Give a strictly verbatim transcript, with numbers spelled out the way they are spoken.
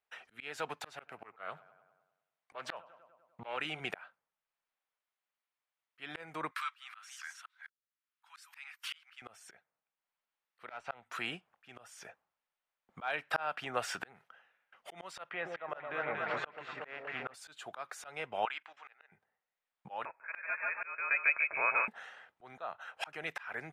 위에서부터 살펴볼까요? 먼저 머리입니다. 빌렌도르프 비너스, 코스테티 비너스, 브라상프이 비너스, 말타 비너스 등 호모사피엔스가 만든 구석기 시대의 비너스 조각상의 머리 부분에는 머리 뭔가 확연히 다른